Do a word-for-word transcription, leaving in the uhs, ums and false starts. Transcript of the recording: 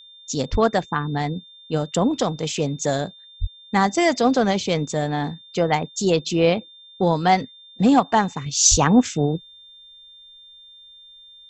解脱的法门有种种的选择，那这个种种的选择呢，就来解决我们没有办法降服